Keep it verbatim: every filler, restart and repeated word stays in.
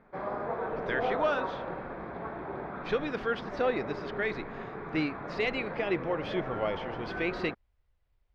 But there she was. She'll be the first to tell you this is crazy. The San Diego County Board of Supervisors was facing